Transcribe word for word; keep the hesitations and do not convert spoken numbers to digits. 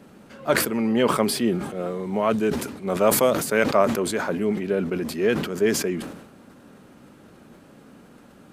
أكثر من مئة وخمسين معدة نظافة سيقع توزيعها اليوم إلى البلديات، وذلك